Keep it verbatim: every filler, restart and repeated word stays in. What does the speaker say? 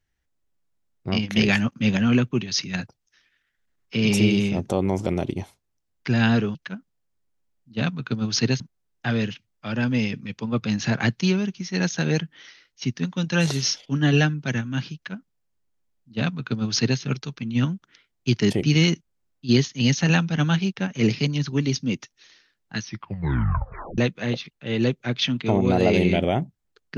Eh, Ok. me ganó, me ganó la curiosidad. Sí, a Eh, todos nos ganaría. claro, ca- ya, porque me gustaría, a ver, ahora me, me pongo a pensar, a ti, a ver, quisiera saber si tú encontrases una lámpara mágica, ya, porque me gustaría saber tu opinión, y te Sí. pide, y es en esa lámpara mágica, el genio es Will Smith, así como el live, act- eh, live action que Como hubo en Aladdin, de, ¿verdad?